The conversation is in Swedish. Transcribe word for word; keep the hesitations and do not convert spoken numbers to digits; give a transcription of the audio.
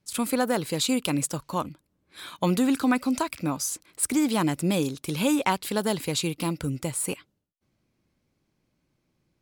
från Philadelphia kyrkan i Stockholm. Om du vill komma i kontakt med oss, skriv gärna ett mejl till hej at philadelphia kyrkan punkt se.